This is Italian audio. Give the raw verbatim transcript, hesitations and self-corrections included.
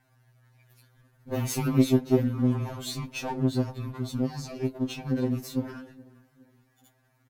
L'esito che si ottiene con il House ci ha usato in cosmesi e cucina tradizionale.